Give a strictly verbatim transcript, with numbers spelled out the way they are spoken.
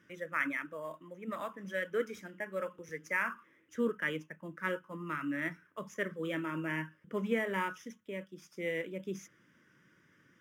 dojrzewania, bo mówimy o tym, że do dziesiątego roku życia córka jest taką kalką mamy, obserwuje mamę, powiela wszystkie jakieś, jakieś